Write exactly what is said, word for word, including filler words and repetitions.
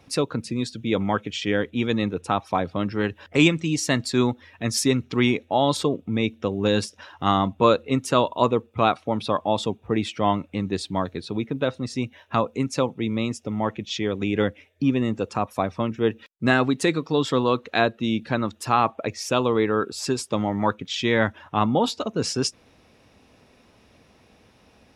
Intel continues to be a market share even in the top five hundred. A M D, Zen two, and Zen three also make the list, um, but Intel other platforms are also pretty strong in this market. So we can definitely see how Intel remains the market share leader even in the top five hundred. Now, if we take a closer look at the kind of top accelerator system or market share, uh, most of the systems